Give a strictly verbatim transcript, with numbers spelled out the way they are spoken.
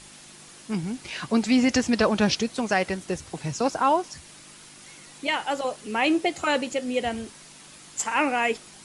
Mhm. Und wie sieht es mit der Unterstützung seitens des Professors aus? Ja, also mein Betreuer bietet mir dann zahlreich